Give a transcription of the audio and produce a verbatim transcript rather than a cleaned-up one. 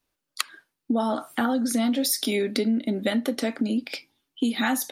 While Alexandrescu didn't invent the technique, he has